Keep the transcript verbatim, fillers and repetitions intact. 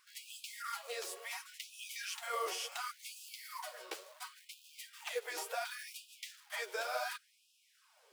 Не спит и жмешь на меня. Не пистолет, педаль.